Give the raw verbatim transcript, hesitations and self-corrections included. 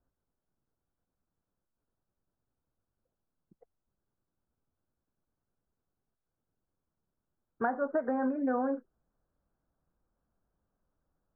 Mas você ganha milhões.